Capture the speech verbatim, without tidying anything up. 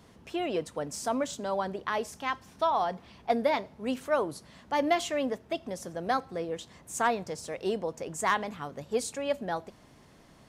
periods when summer snow on the ice cap thawed and then refroze. By measuring the thickness of the melt layers, scientists are able to examine how the history of melting